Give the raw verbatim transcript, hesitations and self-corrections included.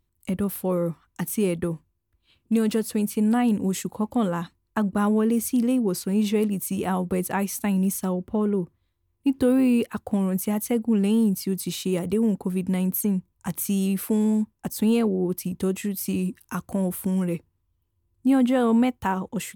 ẹ̀dọ̀fóró àti ẹ̀dọ̀. Ní ọjọ́ twenty-nine oṣù kọkànlá, a gbà wọlé sí ilé ìwòsàn Israeli ti Albert Einstein ní Sao Paulo nítorí àkóràn tí atẹ́gùn lẹ́yìn tí ó ti ṣe àdéhùn COVID nineteen àti fún àtúnyẹ̀wò ti ìtọ́jú ti àkàn ọ̀fun rẹ̀. Ní ọjọ́ mẹ́ta oṣù